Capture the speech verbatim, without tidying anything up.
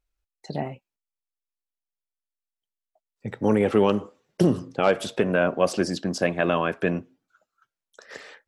today. Good morning, everyone. I've just been, uh, whilst Lizzie's been saying hello, I've been